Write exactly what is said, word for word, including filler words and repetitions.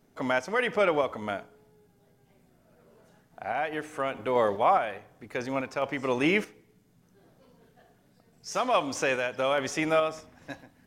Welcome mats. And where do you put a welcome mat? At your front door. Why? Because you want to tell people to leave? Some of them say that, though. Have you seen those?